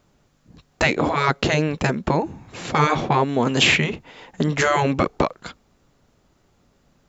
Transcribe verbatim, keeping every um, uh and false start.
Teck Hai Keng Temple Fa Hua Monastery and Jurong Bird Park